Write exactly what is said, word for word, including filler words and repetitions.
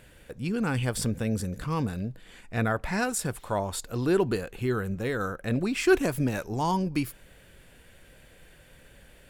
You and I have some things in common, and our paths have crossed a little bit here and there, and we should have met long before.